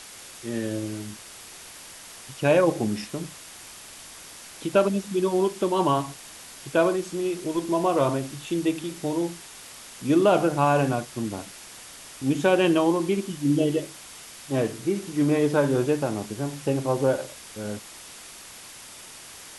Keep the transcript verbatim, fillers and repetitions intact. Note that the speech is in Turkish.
Ee, hikaye okumuştum. Kitabın ismini unuttum ama kitabın ismini unutmama rağmen içindeki konu yıllardır halen aklımda. Müsaadenle onu bir iki cümleyle, evet, bir iki cümleyle sadece özet anlatacağım. Seni fazla e,